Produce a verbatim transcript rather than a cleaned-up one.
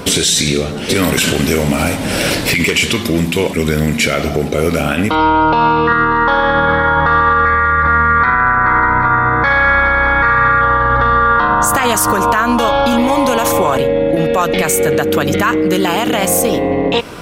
ossessiva. Io non rispondevo mai, finché a un certo punto l'ho denunciato per un paio d'anni. Stai ascoltando Il Mondo Là Fuori, un podcast d'attualità della R S I.